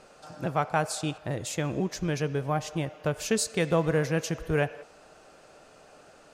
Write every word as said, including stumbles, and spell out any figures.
wakacji się uczmy, żeby właśnie te wszystkie dobre rzeczy, które